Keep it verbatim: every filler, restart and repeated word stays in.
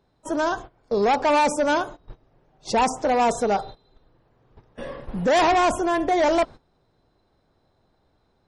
లోకవాసన, శాస్త్రవాసన. దేహవాసన అంటే ఎల్ల